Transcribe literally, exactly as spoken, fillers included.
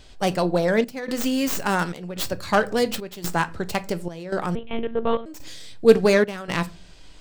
like a wear and tear disease, um, in which the cartilage, which is that protective layer on the end of the bones, would wear down after